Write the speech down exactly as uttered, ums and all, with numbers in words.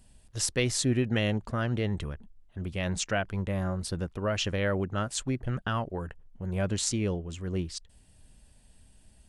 The space-suited man climbed into it and began strapping down so that the rush of air would not sweep him outward when the other seal was released.